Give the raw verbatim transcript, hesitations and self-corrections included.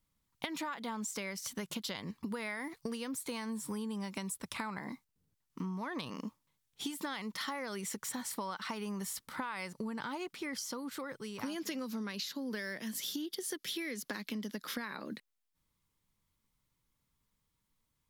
and trot downstairs to the kitchen, where Liam stands leaning against the counter, mourning. He's not entirely successful at hiding the surprise when I appear so shortly, glancing over my shoulder as he disappears back into the crowd.